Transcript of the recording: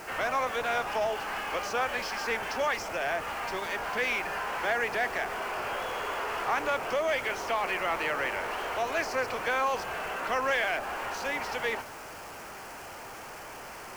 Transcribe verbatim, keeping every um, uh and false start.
It may not have been her fault, but certainly she seemed twice there to impede Mary Decker. And a booing has started around the arena. Well, this little girl's career seems to be